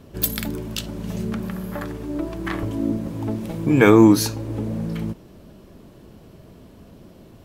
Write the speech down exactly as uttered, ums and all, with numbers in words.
Who knows?